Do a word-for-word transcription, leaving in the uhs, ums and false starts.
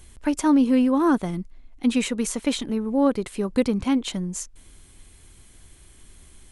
Pray tell me who you are then, and you shall be sufficiently rewarded for your good intentions."